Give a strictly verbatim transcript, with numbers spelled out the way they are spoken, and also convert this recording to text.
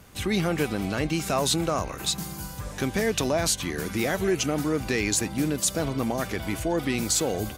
three hundred ninety thousand dollars. Compared to last year, the average number of days that units spent on the market before being sold